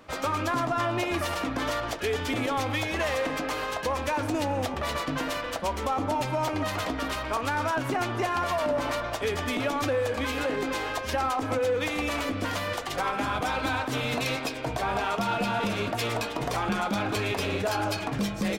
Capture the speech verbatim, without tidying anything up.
T'en avanis, et puis en viré, pour gaz-nous, faut pas confondre. Carnaval Santiago, et puis en défilé, Charles-Fleury. Carnaval Martinique, Carnaval Haïti, Carnaval Trinidad.